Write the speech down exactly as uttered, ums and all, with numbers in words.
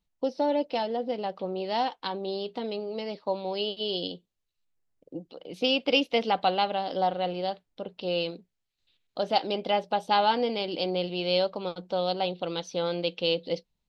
Justo ahora que hablas de la comida, a mí también me dejó muy, sí, triste es la palabra, la realidad, porque o sea, mientras pasaban en el, en el video como toda la información de que es-